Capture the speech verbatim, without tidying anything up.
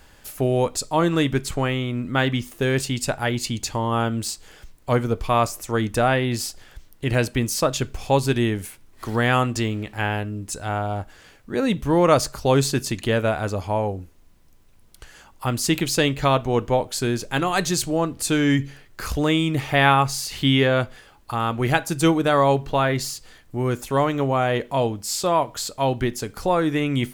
fought only between maybe thirty to eighty times over the past three days. It has been such a positive grounding and uh, really brought us closer together as a whole. I'm sick of seeing cardboard boxes, and I just want to clean house here. Um, we had to do it with our old place. We were throwing away old socks, old bits of clothing. You